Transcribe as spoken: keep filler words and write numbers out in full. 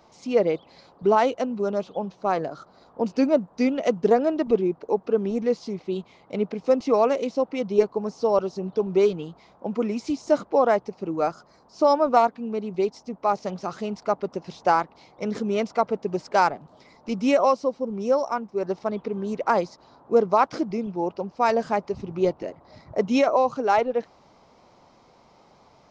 seer het, bly inwoners onveilig. Ons doen 'n dringende beroep op Premier Lesufi en die provinsiale S A P D-kommissaris in Mtombeni om polisie sigbaarheid te verhoog, samewerking met die wetstoepassingsagentskappe te versterk en gemeenskappe te beskerm. Die D A sal formeel antwoorde van die premier eis oor wat gedoen word om veiligheid te verbeter. 'n D A-geleide